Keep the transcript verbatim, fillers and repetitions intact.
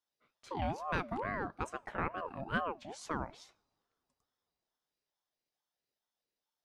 To use MapAware as a common energy source.